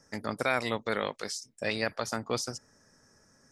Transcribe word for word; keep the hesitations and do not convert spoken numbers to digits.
encontrarlo, pero pues de ahí ya pasan cosas.